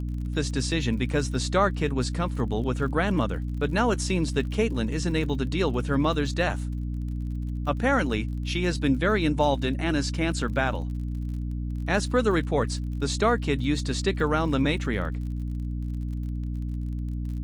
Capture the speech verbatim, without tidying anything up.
this decision because the star kid was comfortable with her grandmother, but now it seems that Caitlyn isn't able to deal with her mother's death. Apparently, she has been very involved in Anna's cancer battle. As per the reports, the star kid used to stick around the matriarch,